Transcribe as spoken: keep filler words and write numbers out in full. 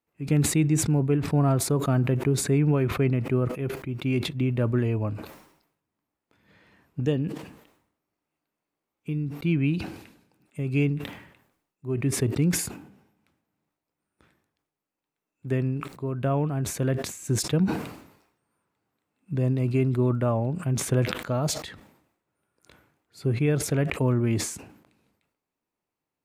You can see this mobile phone also connected to same Wi-Fi network F T T H D A A one. Then in T V, again go to settings, then go down and select system, then again go down and select cast. So here select always.